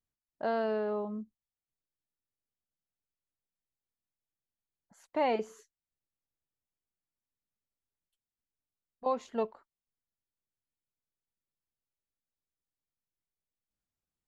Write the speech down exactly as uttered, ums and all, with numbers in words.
Ee, Space. Boşluk.